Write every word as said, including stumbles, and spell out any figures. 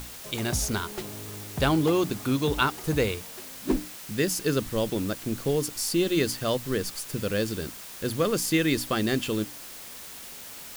in a snap. Download the Google app today. This is a problem that can cause serious health risks to the resident, as well as serious financial